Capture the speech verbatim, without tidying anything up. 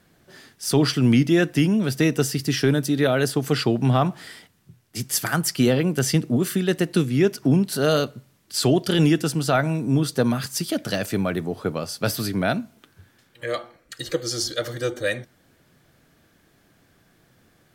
Social-Media-Ding, weißt du, dass sich die Schönheitsideale so verschoben haben. Die zwanzigjährigen, da sind urviele tätowiert und äh, so trainiert, dass man sagen muss, der macht sicher drei, viermal die Woche was. Weißt du, was ich meine? Ja, ich glaube, das ist einfach wieder der Trend.